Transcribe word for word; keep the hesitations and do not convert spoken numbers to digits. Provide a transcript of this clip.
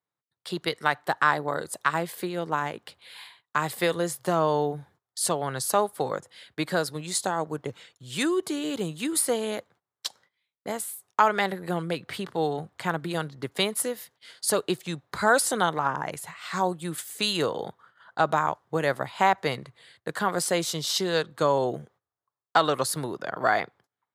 Keep it like the I words. I feel like, I feel as though, so on and so forth. Because when you start with the you did and you said, that's automatically going to make people kind of be on the defensive. So if you personalize how you feel about whatever happened, the conversation should go a little smoother, right?